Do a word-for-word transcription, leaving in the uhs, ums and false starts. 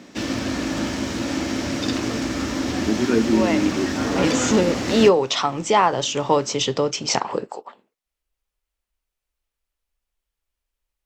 对，每次一有长假的时候，其实都挺想回国。